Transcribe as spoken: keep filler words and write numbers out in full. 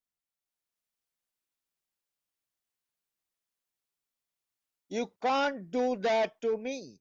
You can't do that to me.